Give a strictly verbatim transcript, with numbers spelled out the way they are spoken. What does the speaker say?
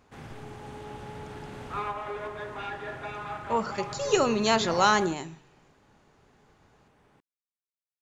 ох какие у меня желания